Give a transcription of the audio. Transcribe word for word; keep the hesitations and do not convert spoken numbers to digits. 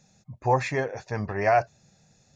Portia Fimbriata